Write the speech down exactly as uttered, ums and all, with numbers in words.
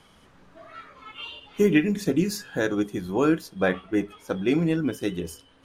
He didn't seduce her with his words, but with subliminal messages.